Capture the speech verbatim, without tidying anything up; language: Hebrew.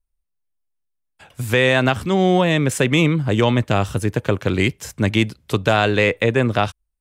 ואנחנו מסיימים היום את החזית הכלכלית. נגיד תודה לעדן רך.